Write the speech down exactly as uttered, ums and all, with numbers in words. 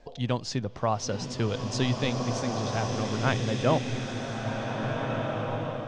You don't see the process to it. And so you think these things just happen overnight, and they don't.